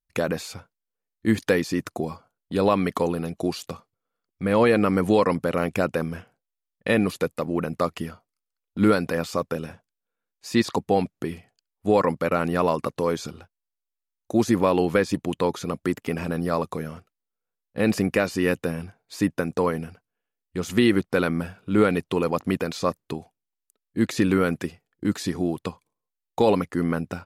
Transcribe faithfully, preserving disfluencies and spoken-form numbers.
kädessä. Yhteisitkua ja lammikollinen kusta. Me ojennamme vuoron perään kätemme. Ennustettavuuden takia. Lyöntejä satelee. Sisko pomppii vuoron perään jalalta toiselle. Kusi valuu vesiputouksena pitkin hänen jalkojaan. Ensin käsi eteen, sitten toinen. Jos viivyttelemme, lyönnit tulevat miten sattuu. Yksi lyönti, yksi huuto. Kolmekymmentä,